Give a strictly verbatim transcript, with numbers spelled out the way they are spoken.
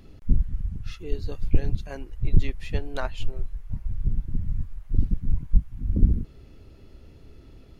She is a French and Egyptian national.